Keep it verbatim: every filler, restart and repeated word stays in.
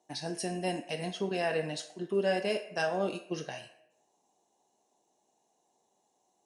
azaltzen den herensugearen eskultura ere dago ikusgai.